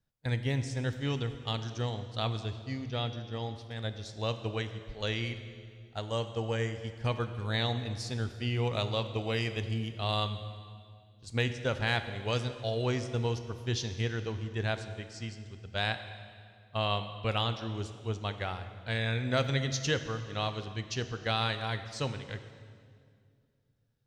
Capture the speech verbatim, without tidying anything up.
And again, center fielder, Andruw Jones. I was a huge Andruw Jones fan. I just loved the way he played. I loved the way he covered ground in center field. I loved the way that he um, just made stuff happen. He wasn't always the most proficient hitter, though he did have some big seasons with the bat. Um, but Andruw was was my guy. And nothing against Chipper. You know, I was a big Chipper guy. I so many. I,